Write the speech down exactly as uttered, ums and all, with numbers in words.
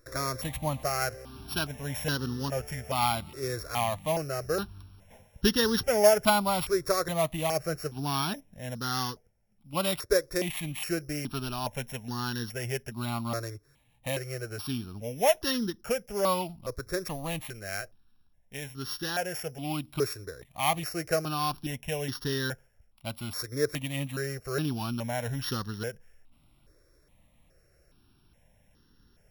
Um, six one five, seven three seven, one oh two five is our phone number. P K, we spent a lot of time last week talking about the offensive line and about what expectations should be for that offensive line as they hit the ground running heading into the season. Well, one thing that could throw a potential wrench in that is the status of Lloyd Cushenberry. Obviously coming off the Achilles tear, that's a significant injury for anyone, no matter who suffers it.